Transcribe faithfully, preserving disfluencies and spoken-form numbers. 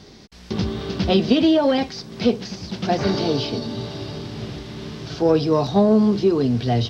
A VideoX Pix presentation for your home viewing pleasure.